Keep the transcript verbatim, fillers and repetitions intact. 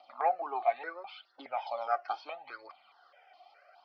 Rómulo Gallegos y bajo la adaptación de Gus.